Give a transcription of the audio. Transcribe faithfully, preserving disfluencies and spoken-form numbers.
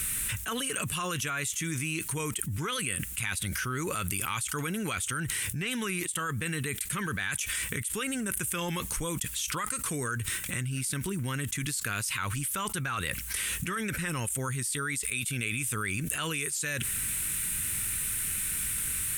Elliott apologized to the, quote, brilliant cast and crew of the Oscar-winning Western, namely star Benedict Cumberbatch, explaining that the film, quote, struck a chord, and he simply wanted to discuss how he felt about it. During the panel for his series eighteen eighty-three, Elliott said,